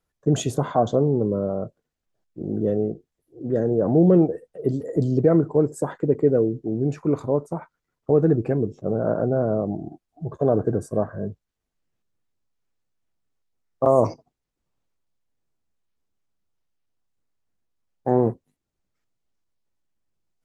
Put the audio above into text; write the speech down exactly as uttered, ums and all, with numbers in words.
تمشي صح عشان ما يعني يعني عموما ال- اللي بيعمل كواليتي صح كده كده و- وبيمشي كل الخطوات صح، هو ده اللي بيكمل. انا انا مقتنع بكده الصراحه يعني. اه. امم.